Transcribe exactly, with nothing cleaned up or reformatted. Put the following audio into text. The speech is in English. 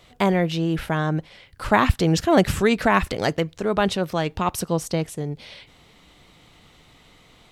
energy from crafting, just kind of like free crafting. Like they threw a bunch of like popsicle sticks and